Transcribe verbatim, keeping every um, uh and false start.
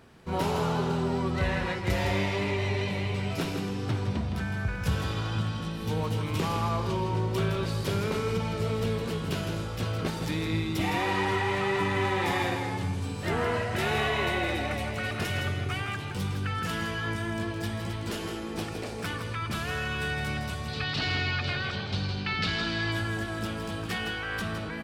More than a game, for tomorrow will soon be yesterday.